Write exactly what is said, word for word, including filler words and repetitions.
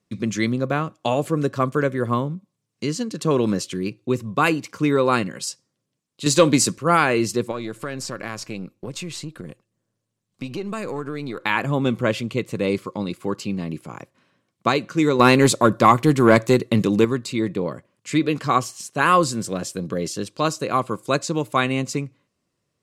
you've been dreaming about, all from the comfort of your home, isn't a total mystery with Byte clear aligners. Just don't be surprised if all your friends start asking, what's your secret? Begin by ordering your at-home impression kit today for only fourteen ninety-five dollars. Byte clear aligners are doctor-directed and delivered to your door. Treatment costs thousands less than braces, plus they offer flexible financing